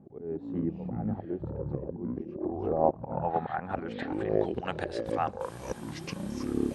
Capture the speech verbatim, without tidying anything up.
øh, sige, hvor mange har lyst til at tage et mundbind på, og, og hvor mange har lyst til at finde coronapasset frem.